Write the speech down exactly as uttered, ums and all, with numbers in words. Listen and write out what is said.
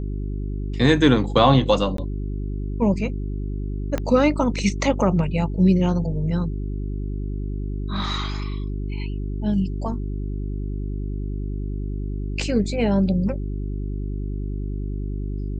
걔네들은 고양이 과잖아. 그러게. 근데 고양이과랑 비슷할 거란 말이야. 고민을 하는 거 보면. 아, 고양이과? 키우지, 애완동물?